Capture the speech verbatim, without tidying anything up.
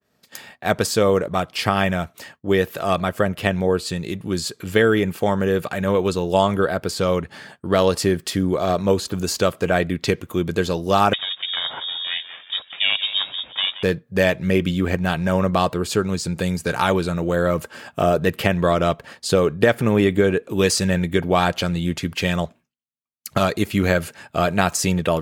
episode about China with uh, my friend Ken Morrison. It was very informative. I know it was a longer episode relative to uh, most of the stuff that I do typically, but there's a lot of that that maybe you had not known about. There were certainly some things that I was unaware of uh, that Ken brought up. So definitely a good listen and a good watch on the YouTube channel uh, if you have uh, not seen it already.